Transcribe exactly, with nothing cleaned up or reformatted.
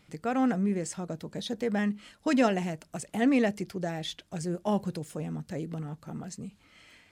karon a művész hallgatók esetében hogyan lehet az elméleti tudást az ő alkotó folyamataiban alkalmazni.